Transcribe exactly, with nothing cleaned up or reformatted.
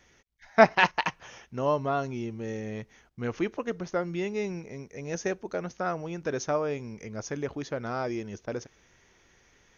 No, man, y me, me fui porque pues también en, en, en esa época no estaba muy interesado en, en hacerle juicio a nadie ni estar